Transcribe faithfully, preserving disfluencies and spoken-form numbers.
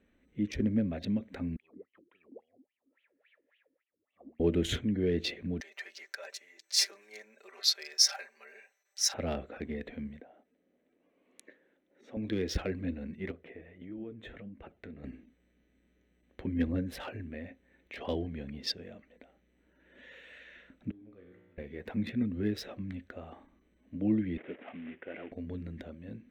이 주님의 마지막 당명, 모두 순교의 제물이 되기까지 증인으로서의 삶을 살아가게 됩니다. 성도의 삶에는 이렇게 유언처럼 받드는 분명한 삶의 좌우명이 있어야 합니다. 누군가 여러분에게 당신은 왜 삽니까? 뭘 위해서 삽니까? 라고 묻는다면